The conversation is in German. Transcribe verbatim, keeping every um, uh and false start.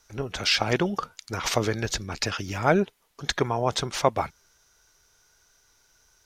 Eine Unterscheidung nach verwendetem Material und gemauertem Verband.